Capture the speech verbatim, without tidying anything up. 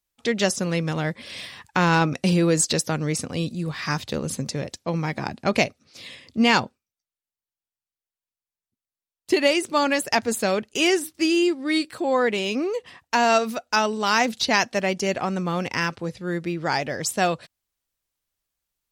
Doctor Justin Lee Miller, um, who was just on recently. You have to listen to it. Oh my God. Okay. Now, today's bonus episode is the recording of a live chat that I did on the Moan app with Ruby Ryder. So